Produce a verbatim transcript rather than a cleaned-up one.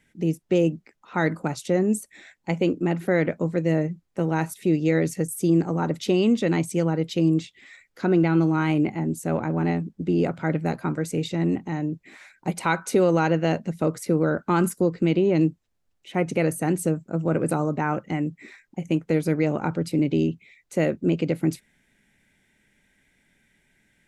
these big, hard questions. I think Medford over the, the last few years has seen a lot of change, and I see a lot of change coming down the line. And so I want to be a part of that conversation. And I talked to a lot of the, the folks who were on school committee and tried to get a sense of, of what it was all about. And I think there's a real opportunity to make a difference.